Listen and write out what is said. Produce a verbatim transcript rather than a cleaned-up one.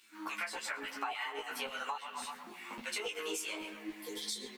Compressor circuit by adding a few other modules, but you need the V C A.